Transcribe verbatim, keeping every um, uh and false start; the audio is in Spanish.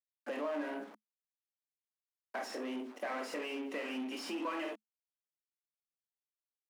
peruana, hace veinte, hace veinte, veinticinco años